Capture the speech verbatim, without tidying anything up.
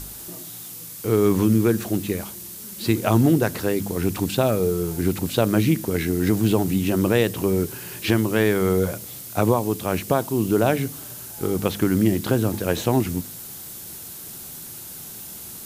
euh, vos nouvelles frontières. C'est un monde à créer, quoi. Je trouve ça, euh, je trouve ça magique, quoi. Je, je vous envie. J'aimerais être, euh, j'aimerais euh, avoir votre âge, pas à cause de l'âge, euh, parce que le mien est très intéressant. Je vous